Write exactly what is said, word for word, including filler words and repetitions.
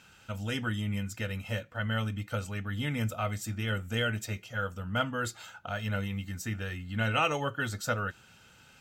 of labor unions getting hit, primarily because labor unions, obviously, they are there to take care of their members. Uh, you know, and you can see the United Auto Workers, et cetera.